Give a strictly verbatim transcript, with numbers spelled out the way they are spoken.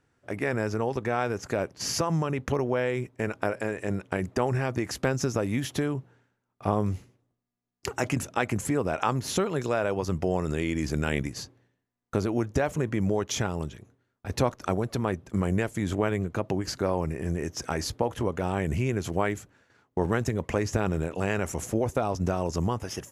Again, as an older guy that's got some money put away and and, and I don't have the expenses I used to, um, I can I can feel that. I'm certainly glad I wasn't born in the eighties and nineties because it would definitely be more challenging. I talked. I went to my my nephew's wedding a couple of weeks ago, and, and it's. I spoke to a guy, and he and his wife were renting a place down in Atlanta for four thousand dollars a month. I said,